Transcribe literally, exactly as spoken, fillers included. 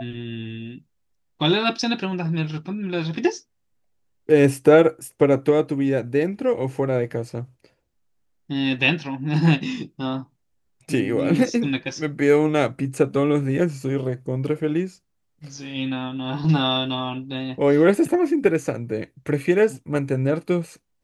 Mm, ¿cuál es la opción de preguntas? ¿Me, respon- ¿me las repites? ¿Estar para toda tu vida dentro o fuera de casa? Eh, dentro. No, Sí, igual. necesito una casa. Me pido una pizza todos los días y soy recontra feliz. Sí, no, no, no, no. eh, O igual esta está más interesante. ¿Prefieres mantener tus